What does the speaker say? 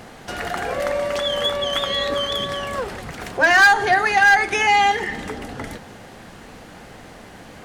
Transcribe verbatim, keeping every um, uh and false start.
Well, here we are again.